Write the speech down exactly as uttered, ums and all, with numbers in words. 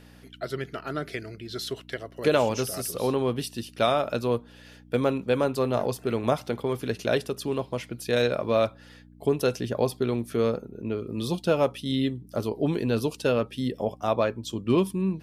Also mit einer Anerkennung dieses Suchttherapeutischen Genau, das Status. Ist auch nochmal wichtig, klar. Also wenn man wenn man so eine Ausbildung macht, dann kommen wir vielleicht gleich dazu nochmal speziell, aber grundsätzlich Ausbildung für eine, eine Suchttherapie, also um in der Suchttherapie auch arbeiten zu dürfen,